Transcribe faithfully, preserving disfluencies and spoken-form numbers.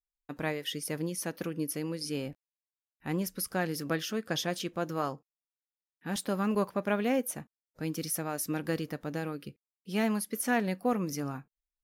направившейся вниз сотрудницей музея. Они спускались в большой кошачий подвал. «А что, Ван Гог поправляется?» – поинтересовалась Маргарита по дороге. «Я ему специальный корм взяла».